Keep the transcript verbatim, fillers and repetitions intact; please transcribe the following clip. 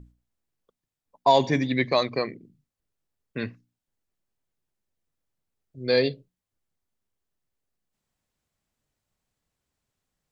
altı yedi gibi kankam. Hı. Ney?